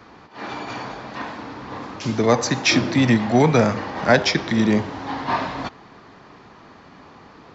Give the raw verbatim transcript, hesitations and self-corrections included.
двадцать четыре года а четыре